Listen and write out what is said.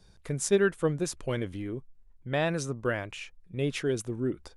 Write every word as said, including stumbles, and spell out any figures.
Considered from this point of view, man is the branch, nature is the root.